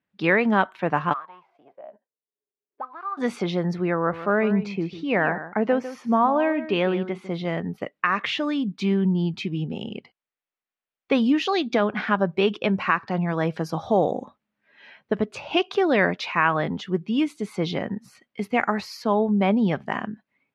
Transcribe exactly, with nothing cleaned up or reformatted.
gearing up for the holiday season. The little decisions we are referring to here are those smaller daily decisions that actually do need to be made. They usually don't have a big impact on your life as a whole. The particular challenge with these decisions is there are so many of them,